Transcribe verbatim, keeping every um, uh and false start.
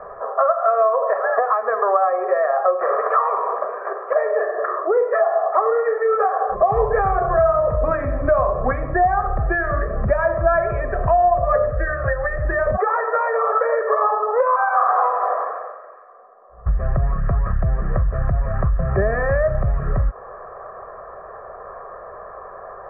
Uh-oh. I remember why, yeah, okay. No! Jason! Wheat down! How did you do that? Oh, God, bro! Please, no. Wheat down? Dude, Guys Night is all, like, seriously, Wheat down. Guys Night on me, bro! No! Dead.